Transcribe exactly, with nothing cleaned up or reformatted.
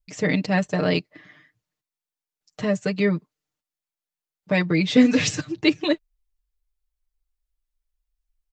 certain tests that like test like your vibrations or something like